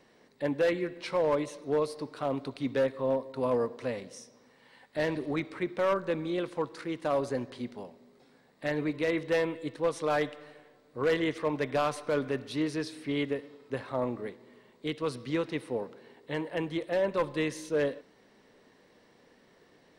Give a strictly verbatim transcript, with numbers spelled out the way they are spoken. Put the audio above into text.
And their choice was to come to Quebeco, to our place. And we prepared the meal for three thousand people. And we gave them, it was like really from the gospel that Jesus fed the hungry. It was beautiful. And at the end of this uh,